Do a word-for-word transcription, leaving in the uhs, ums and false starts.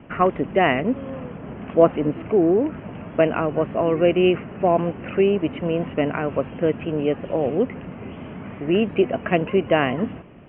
how to dance was in school when I was already Form three, which means when I was thirteen years old. We did a country dance